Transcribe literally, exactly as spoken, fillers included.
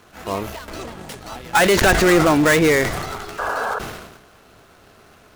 I just got three of them right here.